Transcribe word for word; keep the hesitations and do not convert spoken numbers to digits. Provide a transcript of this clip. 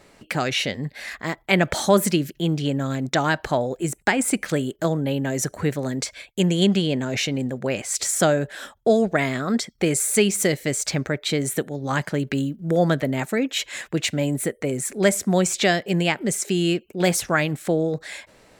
Ocean, uh, and a positive Indian iron dipole is basically El Niño's equivalent in the Indian Ocean in the west. So all round, there's sea surface temperatures that will likely be warmer than average, which means that there's less moisture in the atmosphere, less rainfall,